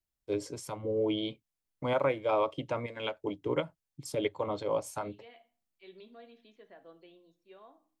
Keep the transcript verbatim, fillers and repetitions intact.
Entonces está muy, muy arraigado aquí también en la cultura, se le conoce bastante. Sigue el mismo edificio, o sea, donde inició